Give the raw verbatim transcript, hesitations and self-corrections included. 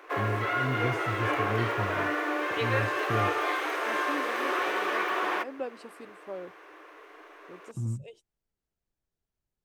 Äh, unrestliches Gerät haben. Nee, das Irgendwas stimmt auch. für. Das stimmt wirklich. Also bei G T A bleibe ich auf jeden Fall. So, das ist Mhm. echt.